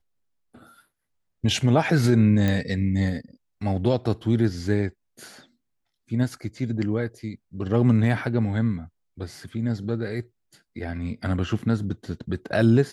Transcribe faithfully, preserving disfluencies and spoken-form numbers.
مش ملاحظ ان ان موضوع تطوير الذات، في ناس كتير دلوقتي بالرغم ان هي حاجة مهمة، بس في ناس بدأت، يعني انا بشوف ناس بت بتقلس